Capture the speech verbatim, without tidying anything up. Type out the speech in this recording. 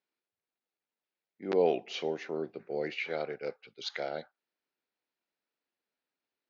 "You old sorcerer," the boy shouted up to the sky.